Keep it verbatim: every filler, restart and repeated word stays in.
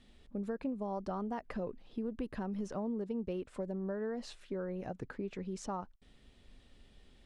When Verkenval donned that coat, he would become his own living bait for the murderous fury of the creature he saw.